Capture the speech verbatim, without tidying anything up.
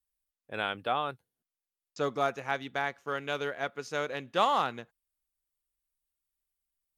And I'm Don. So glad to have you back for another episode. And Don,